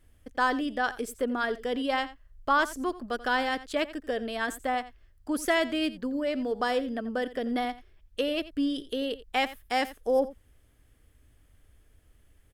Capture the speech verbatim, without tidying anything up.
ताली दा इस्तेमाल करियै पासबुक बकाया चैक्क करने आस्तै कुसै दे दुए मोबाइल नंबर कन्नै एपीएऐफ्फऐफ्फओ